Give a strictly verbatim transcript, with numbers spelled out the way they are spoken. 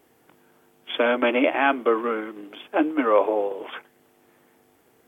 So many amber rooms and mirror halls.